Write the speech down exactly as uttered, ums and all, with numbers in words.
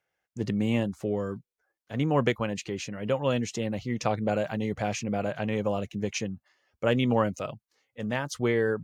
the demand for, I need more Bitcoin education, or I don't really understand. I hear you talking about it. I know you're passionate about it. I know you have a lot of conviction, but I need more info. And that's where